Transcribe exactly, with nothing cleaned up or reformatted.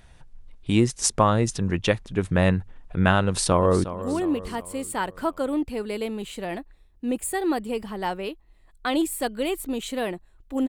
He is despised and rejected of men, a man of sorrow. गूळ मिठाचे सारखं करून ठेवलेले मिश्रण मिक्सरमध्ये घालावे आणि सगळेच मिश्रण पुन्हा